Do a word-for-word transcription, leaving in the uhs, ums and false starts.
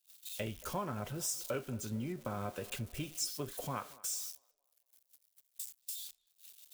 A con artist opens a new bar that competes with Quark's.